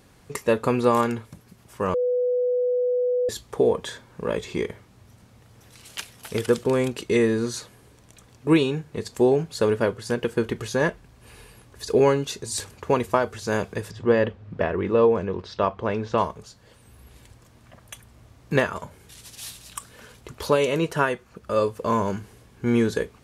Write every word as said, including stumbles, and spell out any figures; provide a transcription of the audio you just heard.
that comes on from this port right here. If the blink is green, it's full, seventy-five percent to fifty percent. If it's orange, it's twenty-five percent. If it's red, battery low, and it will stop playing songs. Now, to play any type of um, music,